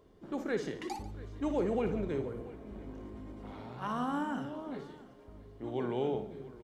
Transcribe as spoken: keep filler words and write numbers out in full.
요 프레쉬. 요거 요걸 흔든 거 요거 요걸. 아. 프레쉬. 요걸로.